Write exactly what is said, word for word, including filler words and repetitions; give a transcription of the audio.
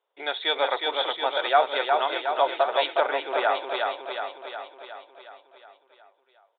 Assignació de recursos materials i econòmics del servei territorial.